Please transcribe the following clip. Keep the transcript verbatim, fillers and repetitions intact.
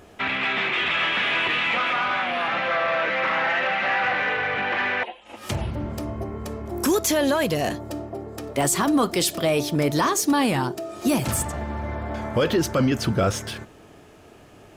Gute Leute, das Hamburg-Gespräch mit Lars Meyer, jetzt. Heute ist bei mir zu Gast